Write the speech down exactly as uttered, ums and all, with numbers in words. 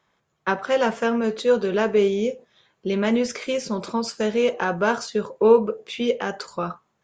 Après la fermeture de l'abbaye, les manuscrits sont transférés à Bar-sur-Aube puis à Troyes.